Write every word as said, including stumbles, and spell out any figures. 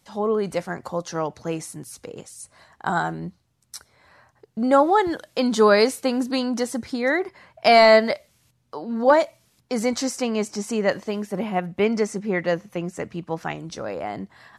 totally different cultural place and space. Um, no one enjoys things being disappeared. And what is interesting is to see that the things that have been disappeared are the things that people find joy in.